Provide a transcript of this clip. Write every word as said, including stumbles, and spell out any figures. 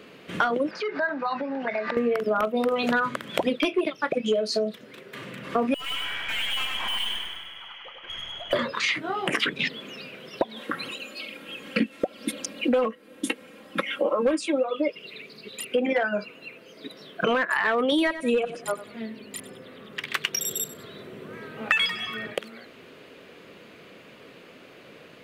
Uh, once you're done robbing whatever you're robbing right now, okay, pick me up at the jail cell. Okay. No. Bro, once you rob it, give me the. I'm gonna, I'll meet you at the jail cell.